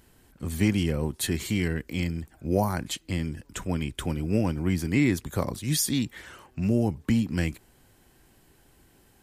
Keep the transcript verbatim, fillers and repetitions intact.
video to hear and watch in twenty twenty-one. The reason is because you see more beat makers